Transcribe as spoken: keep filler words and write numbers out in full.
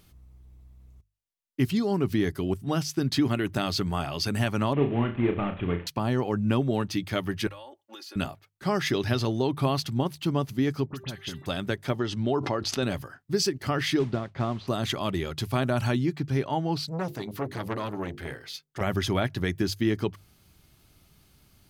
If you own a vehicle with less than two hundred thousand miles and have an auto warranty about to expire or no warranty coverage at all, listen up. CarShield has a low-cost month-to-month vehicle protection plan that covers more parts than ever. Visit carshield.com slash audio to find out how you could pay almost nothing for covered auto repairs. Drivers who activate this vehicle